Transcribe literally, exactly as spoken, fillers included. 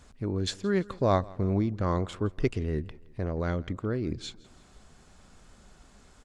It was three o'clock when we donks were picketed and allowed to graze.